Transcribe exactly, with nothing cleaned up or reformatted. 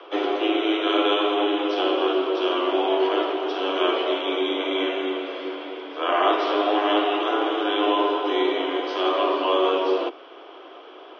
فعتوا عن أمر ربهم فأخذتهم